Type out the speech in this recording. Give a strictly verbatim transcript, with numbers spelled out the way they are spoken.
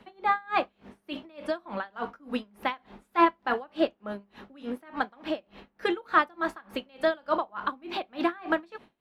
ไม่ได้ซิกเนเจอร์ของร้านเราคือวิงแซ่บแซ่บแปลว่าเผ็ดมึงวิงแซ่บมันต้องเผ็ดคือลูกค้าจะมาสั่งซิกเนเจอร์แล้วก็บอกว่าเอาไม่เผ็ดไม่ได้มันไม่ใช่